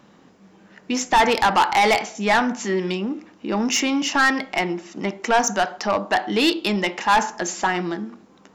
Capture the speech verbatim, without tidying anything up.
We studied about Alex Yam Ziming, Yong Chun Chuan, and Nicholas Berto Bartley in the class assignment.